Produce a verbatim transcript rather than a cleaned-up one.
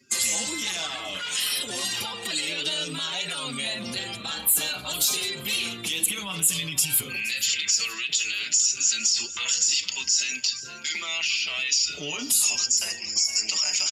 Oh yeah! Und populäre Meinungen mit Matze und Stevie. Jetzt gehen wir mal ein bisschen in die Tiefe. Netflix Originals sind zu achtzig Prozent immer scheiße. Und? Hochzeiten sind doch einfach